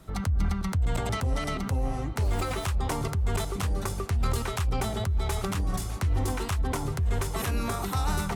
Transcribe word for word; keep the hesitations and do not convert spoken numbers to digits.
And my heart